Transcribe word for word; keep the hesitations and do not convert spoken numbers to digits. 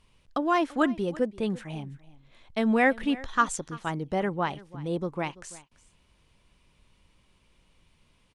A wife would be a good thing for him, and where could he possibly find a better wife than Mabel Grex?